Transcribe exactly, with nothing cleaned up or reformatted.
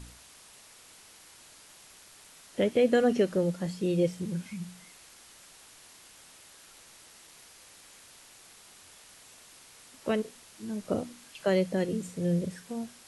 だいたいどの曲も歌詞ですもんね。他になんか聞かれたりするんですか？